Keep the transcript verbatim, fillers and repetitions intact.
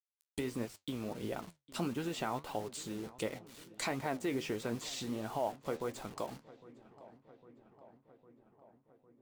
business 一模一样，他们就是想要投资给看看这个学生十年后会不会成功。